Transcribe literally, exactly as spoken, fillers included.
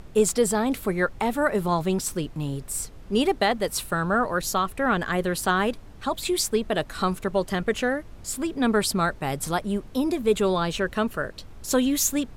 is designed for your ever-evolving sleep needs. Need a bed that's firmer or softer on either side? Helps you sleep at a comfortable temperature? Sleep Number smart beds let you individualize your comfort, so you sleep